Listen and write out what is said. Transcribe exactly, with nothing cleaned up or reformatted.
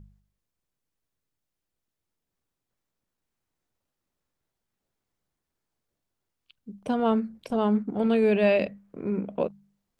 Tamam, tamam. Ona göre mm, o